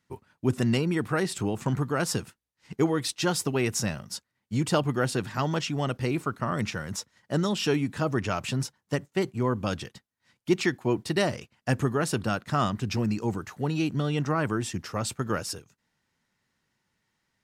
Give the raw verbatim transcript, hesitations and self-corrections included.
with the Name Your Price tool from Progressive. It works just the way it sounds. You tell Progressive how much you want to pay for car insurance, and they'll show you coverage options that fit your budget. Get your quote today at Progressive dot com to join the over twenty-eight million drivers who trust Progressive.